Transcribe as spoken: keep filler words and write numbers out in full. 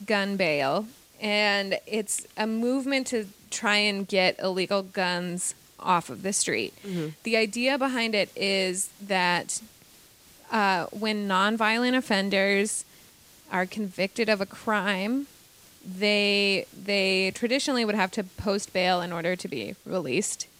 gun bail, and it's a movement to try and get illegal guns off of the street. Mm-hmm. The idea behind it is that uh, when nonviolent offenders are convicted of a crime, they they traditionally would have to post bail in order to be released.